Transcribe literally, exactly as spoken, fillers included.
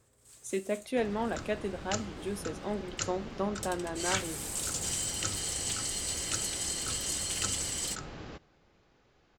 C'est actuellement la cathédrale du diocèse anglican d'Antananarivo.